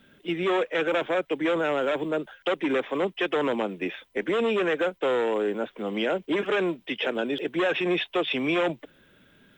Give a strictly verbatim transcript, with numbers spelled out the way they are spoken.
Οι δύο έγραφα, το οποίο αναγράφονταν το τηλέφωνο και το όνομα της. Επειδή η γυναίκα, το, η αστυνομία, ήβρεν τη Τσανανής, επειδή είναι στο σημείο